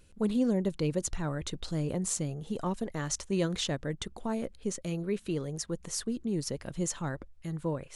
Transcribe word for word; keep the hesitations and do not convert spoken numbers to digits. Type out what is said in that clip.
When he learned of David's power to play and sing, he often asked the young shepherd to quiet his angry feelings with the sweet music of his harp and voice.